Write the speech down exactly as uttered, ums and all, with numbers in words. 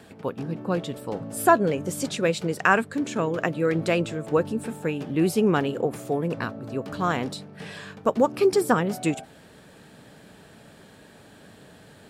what you had quoted for. Suddenly, the situation is out of control and you're in danger of working for free, losing money, or falling out with your client. But what can designers do to